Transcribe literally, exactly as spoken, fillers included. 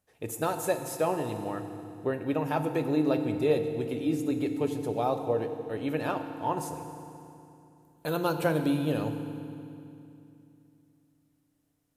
It's not set in stone anymore. We're, we don't have a big lead like we did. We could easily get pushed into wild card or even out, honestly. And I'm not trying to be, you know,